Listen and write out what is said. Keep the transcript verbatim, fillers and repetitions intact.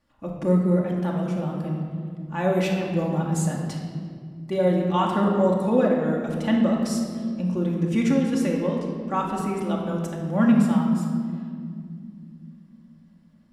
of Burger and Tamil Irish and Roma Ascent. They are the author or co-editor of ten books, including The Future is Disabled, Prophecies, Love Notes, and Warning Songs,